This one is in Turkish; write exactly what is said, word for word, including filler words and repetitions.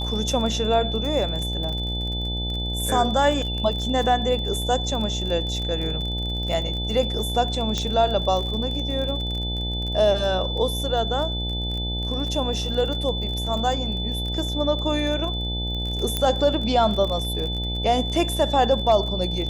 kuru çamaşırlar duruyor ya mesela. Sandalye makineden direkt ıslak çamaşırları çıkarıyorum. Yani direkt ıslak çamaşırlarla balkona gidiyorum. Ee, o sırada kuru çamaşırları toplayıp sandalyenin üst kısmına koyuyorum. Islakları bir yandan asıyorum. Yani tek seferde balkona gir